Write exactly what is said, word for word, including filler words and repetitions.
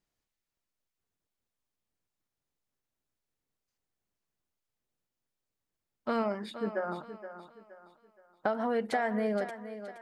嗯，是的，然后他会蘸那个。